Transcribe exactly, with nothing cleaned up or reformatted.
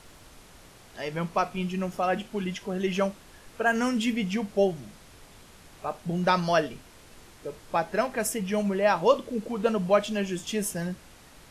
Aí vem um papinho de não falar de política ou religião pra não dividir o povo. Pra bunda mole. O patrão que assediou mulher a rodo com o cu dando bote na justiça, né?